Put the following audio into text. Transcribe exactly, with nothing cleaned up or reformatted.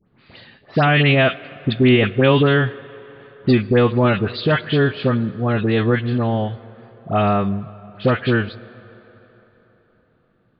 Signing up to be a builder, to build one of the structures from one of the original um, structures